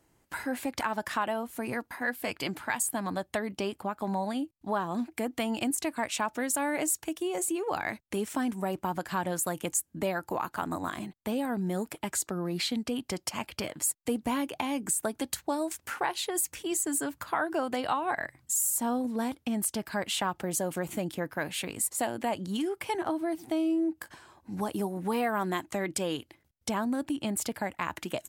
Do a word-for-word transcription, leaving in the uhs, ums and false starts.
Perfect avocado for your perfect impress them on the third date guacamole? Well, good thing Instacart shoppers are as picky as you are. They find ripe avocados like it's their guac on the line. They are milk expiration date detectives. They bag eggs like the twelve precious pieces of cargo they are. So let Instacart shoppers overthink your groceries so that you can overthink what you'll wear on that third date. Download the Instacart app to get